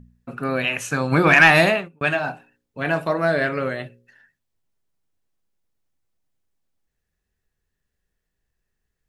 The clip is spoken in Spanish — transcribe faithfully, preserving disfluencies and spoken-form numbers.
Loco, eso, muy buena, ¿eh? Buena, buena forma de verlo, güey.